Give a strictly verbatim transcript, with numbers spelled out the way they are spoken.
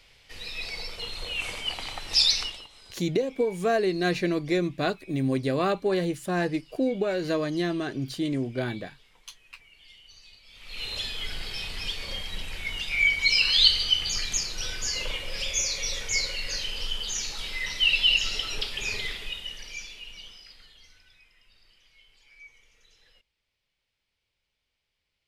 Kidepo Valley National Game Park ni mojawapo ya hifadhi kubwa za wanyama nchini Uganda.